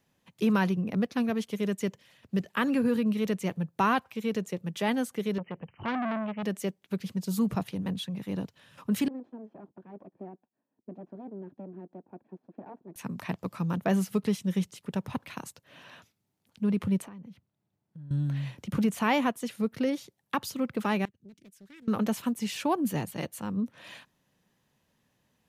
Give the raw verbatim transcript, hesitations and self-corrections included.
ehemaligen Ermittlern, glaube ich, geredet. Sie hat mit Angehörigen geredet. Sie hat mit Bart geredet. Sie hat mit Janice geredet. Sie hat mit Freundinnen geredet. Sie hat wirklich mit so super vielen Menschen geredet. Und viele Menschen haben sich auch bereit erklärt, mit ihr zu reden, nachdem halt der Podcast so viel Aufmerksamkeit bekommen hat, weil es ist wirklich ein richtig guter Podcast. Nur die Polizei nicht. Mhm. Die Polizei hat sich wirklich absolut geweigert, mit ihr zu reden. Und das fand sie schon sehr seltsam.